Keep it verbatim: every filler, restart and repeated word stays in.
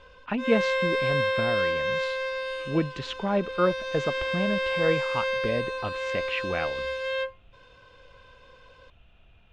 I guess you Amvarians would describe Earth as a planetary hotbed of sexuality.